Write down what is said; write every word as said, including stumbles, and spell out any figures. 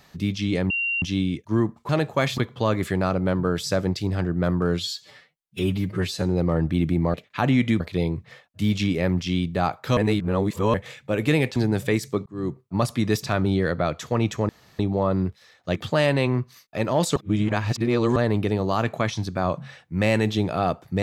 D G M G group. Kind of question, quick plug, if you're not a member, seventeen hundred members, eighty percent of them are in B two B marketing. How do you do marketing? D G M G dot co. And they even know we feel, but getting it in the Facebook group must be this time of year about twenty twenty-one, like planning. And also we have daily planning, getting a lot of questions about managing up,